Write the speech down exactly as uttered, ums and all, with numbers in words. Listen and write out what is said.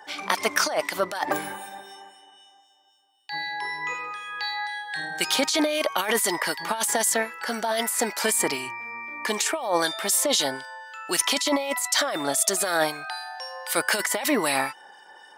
at the click of a button. The KitchenAid Artisan Cook Processor combines simplicity, control, and precision with KitchenAid's timeless design. For cooks everywhere,